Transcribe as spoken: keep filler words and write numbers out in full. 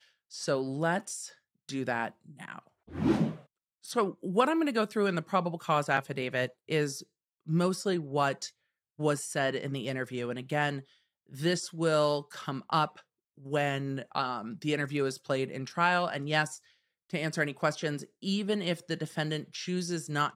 So let's do that now. So what I'm going to go through in the probable cause affidavit is mostly what was said in the interview. And again, this will come up when um, the interview is played in trial. And yes, to answer any questions, even if the defendant chooses not